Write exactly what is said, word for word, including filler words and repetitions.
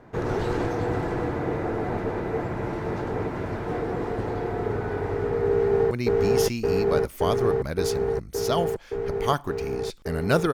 B C E by the father of medicine himself, Hippocrates, and another